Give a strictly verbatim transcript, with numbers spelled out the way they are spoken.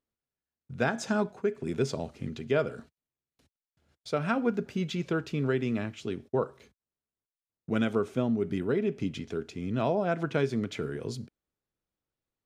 That's how quickly this all came together. So how would the P G thirteen rating actually work? Whenever a film would be rated P G thirteen, all advertising materials,